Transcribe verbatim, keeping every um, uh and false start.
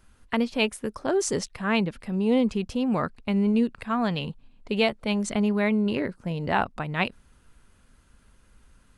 and it takes the closest kind of community teamwork in the newt colony to get things anywhere near cleaned up by night.